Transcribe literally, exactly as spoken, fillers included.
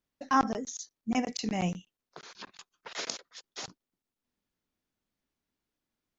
To others, never to me.